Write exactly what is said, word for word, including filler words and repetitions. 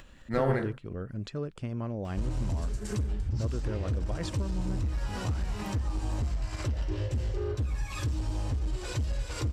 No one perpendicular in... until it came on a line with Mars. Held it there like a vice for a moment.